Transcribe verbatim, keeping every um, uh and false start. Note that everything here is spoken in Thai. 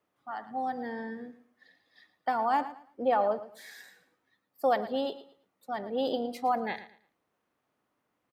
ขอโทษนะแต่ว่าเดี๋ยวส่วนที่ส่วนที่อิงชนน่ะ